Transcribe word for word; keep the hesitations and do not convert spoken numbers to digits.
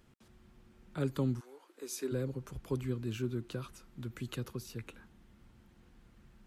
Altenbourg est célèbre pour produire des jeux de cartes depuis quatre siècles.